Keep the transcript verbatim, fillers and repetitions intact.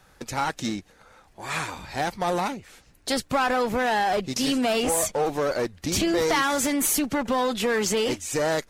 Hockey, wow, half my life. Just brought over a, a D-Mace. Brought over a D-Mace. two thousand Super Bowl jersey. Exactly.